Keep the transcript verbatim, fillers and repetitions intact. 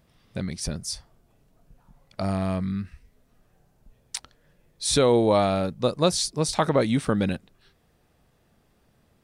That makes sense. Um. So uh, let, let's let's talk about you for a minute.